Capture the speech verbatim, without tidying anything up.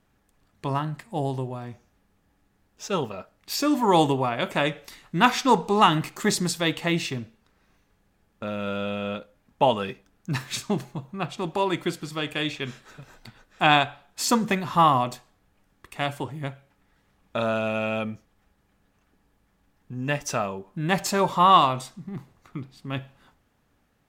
Blank all the way. Silver. Silver all the way, okay. National blank Christmas vacation. Uh, Bolly. National National Bolly Christmas vacation. Uh, something hard. Be careful here. Um, Netto. Netto hard. Goodness me.